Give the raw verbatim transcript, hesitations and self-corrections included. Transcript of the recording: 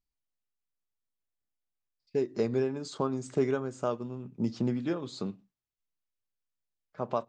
Şey, Emre'nin son Instagram hesabının nickini biliyor musun? Kapat.